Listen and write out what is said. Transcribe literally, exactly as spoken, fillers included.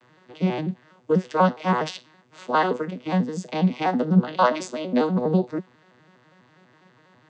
Can withdraw cash, fly over to Kansas and hand them the money. Honestly, no normal person.